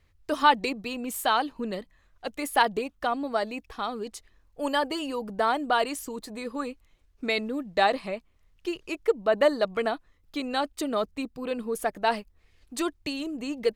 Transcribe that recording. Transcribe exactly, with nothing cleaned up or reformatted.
ਤੁਹਾਡੇ ਬੇਮਿਸਾਲ ਹੁਨਰ ਅਤੇ ਸਾਡੇ ਕੰਮ ਵਾਲੀ ਥਾਂ ਵਿੱਚ ਉਨ੍ਹਾਂ ਦੇ ਯੋਗਦਾਨ ਬਾਰੇ ਸੋਚਦੇ ਹੋਏ, ਮੈਨੂੰ ਡਰ ਹੈ ਕੀ ਇੱਕ ਬਦਲ ਲੱਭਣਾ ਕਿੰਨਾ ਚੁਣੌਤੀਪੂਰਨ ਹੋ ਸਕਦਾ ਹੈ ਜੋ ਟੀਮ ਦੀ